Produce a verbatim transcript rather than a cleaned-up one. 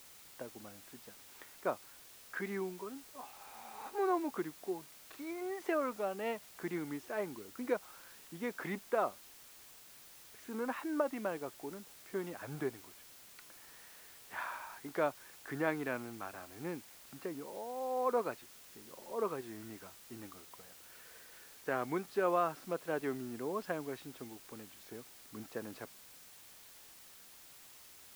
있다고만 쓰자. 그러니까 그리운 거는 너무너무 그립고 긴 세월간의 그리움이 쌓인 거예요. 그러니까 이게 그립다 쓰는 한마디 말 갖고는 표현이 안 되는 거죠. 야, 그러니까 그냥이라는 말 안에는 진짜 여러 가지 여러 가지 의미가 있는 걸 거예요. 자, 문자와 스마트 라디오 미니로 사용과 신청곡 보내주세요. 문자는 잡